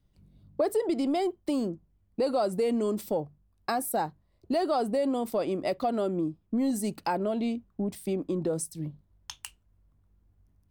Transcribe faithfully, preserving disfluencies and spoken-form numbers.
Wetin be di main thing Lagos dey known for? Answer: Lagos dey known for im economy, music and Nollywood film industry.